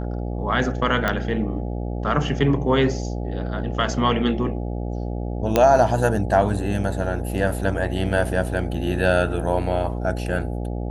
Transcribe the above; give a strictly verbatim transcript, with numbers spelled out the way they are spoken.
وعايز اتفرج على فيلم. تعرفش فيلم كويس ينفع اسمعه اليومين دول؟ والله على حسب انت عاوز ايه، مثلا في افلام قديمة، في افلام جديدة، دراما، اكشن.